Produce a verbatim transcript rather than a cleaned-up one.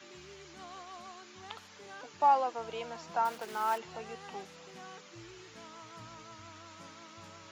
Упала во время станда на Альфа ютуб.